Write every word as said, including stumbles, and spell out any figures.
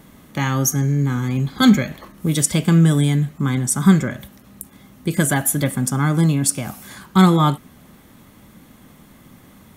thousand nine hundred. We just take a million minus one hundred because that's the difference on our linear scale. On a log